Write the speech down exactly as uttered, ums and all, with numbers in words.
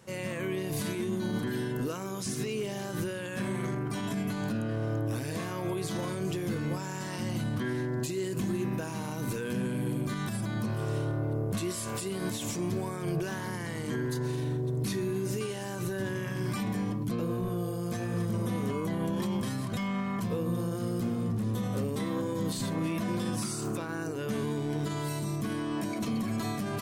If you lost the other, I always wondered why did we bother? Distance from one blind to the other. Oh, oh, oh, sweetness follows.